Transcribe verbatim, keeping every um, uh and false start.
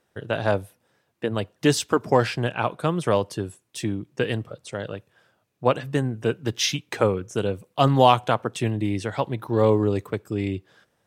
that have been like disproportionate outcomes relative to the inputs, right? Like what have been the, the cheat codes that have unlocked opportunities or helped me grow really quickly?